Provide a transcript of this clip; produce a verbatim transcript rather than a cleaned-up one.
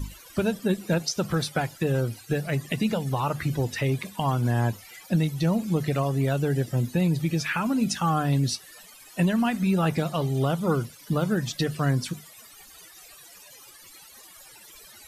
But that, that's the perspective that I, I think a lot of people take on that, and they don't look at all the other different things, because how many times, and there might be like a, a lever leverage difference.